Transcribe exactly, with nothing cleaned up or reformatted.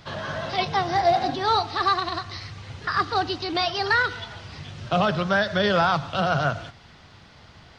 A, a, a joke. I thought it would make you laugh. Oh, it'll make me laugh.